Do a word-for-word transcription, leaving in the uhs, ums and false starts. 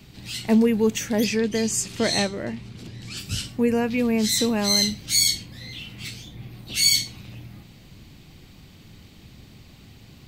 and we will treasure this forever. We love you, Aunt Sue Ellen.